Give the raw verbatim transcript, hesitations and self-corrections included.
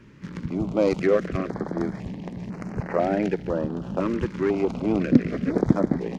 You've made your contribution, trying to bring some degree of unity to the country.